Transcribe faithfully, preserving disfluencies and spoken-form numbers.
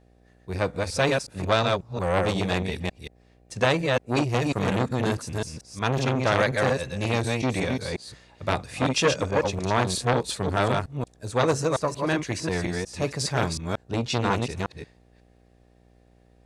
We hope you're safe and well wherever you may be. Today, we hear from Anouk Mertens, Managing Director at Neo Studios, about the future of watching live sports from home, as well as the documentary series Take Us Home, Leeds United.